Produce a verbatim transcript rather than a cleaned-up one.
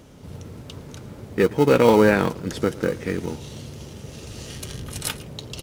Yeah, pull that all the way out, inspect that cable.